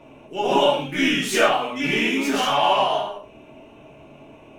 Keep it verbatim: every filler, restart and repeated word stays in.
望陛下明察。